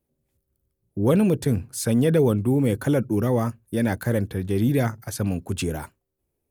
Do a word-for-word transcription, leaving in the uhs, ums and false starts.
Wani mutum sanye da wando mai kalar ɗorawa yana karanta jarida a saman kujera.